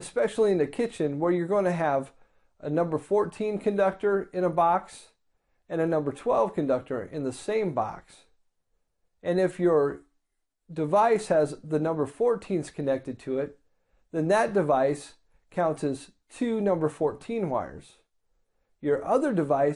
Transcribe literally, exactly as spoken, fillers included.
especially in the kitchen where you're going to have a number fourteen conductor in a box and a number twelve conductor in the same box. And if your device has the number fourteens connected to it, then that device counts as two number fourteen wires. Your other device